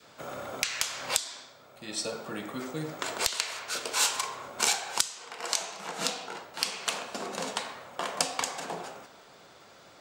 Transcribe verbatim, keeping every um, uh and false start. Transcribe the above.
Case that pretty quickly.